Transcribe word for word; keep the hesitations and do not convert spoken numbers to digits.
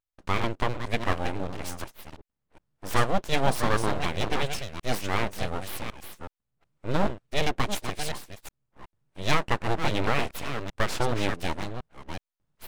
Был он там видимого молодости. Зовут его Соломон Давидович и знаете его все. Ну, или почти все. Я, как вы понимаете, пошел не в дело.